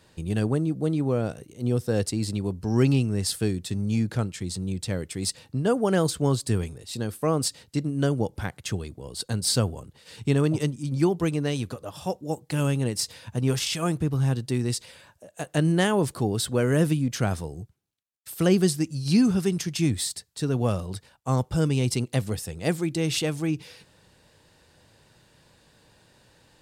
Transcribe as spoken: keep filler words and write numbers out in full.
You know, when you when you were in your thirties and you were bringing this food to new countries and new territories, no one else was doing this. You know, France didn't know what pak choi was, and so on. You know, and, and you're bringing there, you've got the hot wok going, and it's and you're showing people how to do this. And now, of course, wherever you travel, flavors that you have introduced to the world are permeating everything, every dish, every.